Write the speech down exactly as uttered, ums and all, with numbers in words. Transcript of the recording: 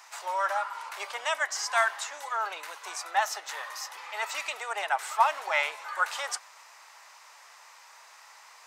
Florida, you can never start too early with these messages. And if you can do it in a fun way where kids